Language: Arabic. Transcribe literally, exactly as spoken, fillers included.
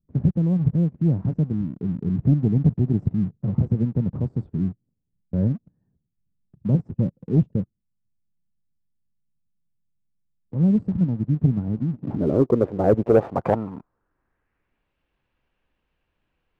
في الحته اللي هو محتاجك فيها حسب الفيلد اللي انت بتدرس فيه او حسب انت متخصص في ايه، فاهم؟ بس فقشطه. والله بص احنا موجودين في المعادي، احنا الاول كنا في المعادي كده في مكان